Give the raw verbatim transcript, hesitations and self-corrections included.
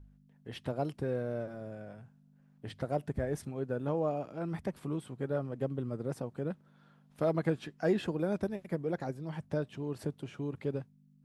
اشتغلت آه، اشتغلت كاسمه ايه ده اللي هو انا محتاج فلوس وكده جنب المدرسة وكده. فما كانش اي شغلانة تانية، كان بيقولك عايزين واحد تلات شهور ست شهور كده.